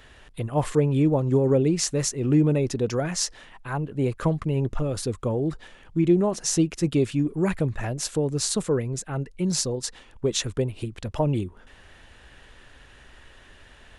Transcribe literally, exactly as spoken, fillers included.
In offering you on your release this illuminated address and the accompanying purse of gold, we do not seek to give you recompense for the sufferings and insults which have been heaped upon you.